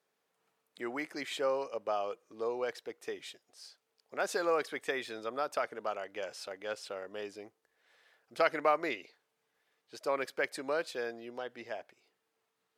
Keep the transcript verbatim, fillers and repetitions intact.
your weekly show about low expectations. When I say low expectations, I'm not talking about our guests. Our guests are amazing. I'm talking about me. Just don't expect too much and you might be happy.